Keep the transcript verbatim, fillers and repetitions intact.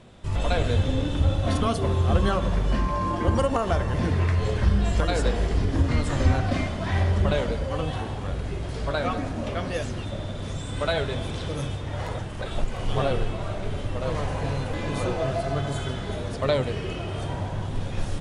அருமையான ரொம்ப ரொம்ப நல்லா இருக்கு. படம்